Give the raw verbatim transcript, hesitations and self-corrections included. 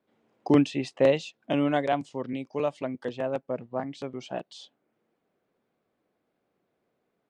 Consisteix en una gran fornícula flanquejada per bancs adossats.